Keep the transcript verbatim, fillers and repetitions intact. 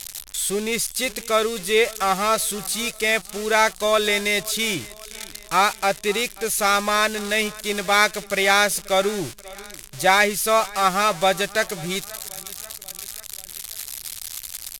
सुनिश्चित करू जे अहाँ सूचीकेँ पूरा कऽ लेने छी आ अतिरिक्त सामान नहि किनबाक प्रयास करू जाहिसँ अहाँ बजटक भीतर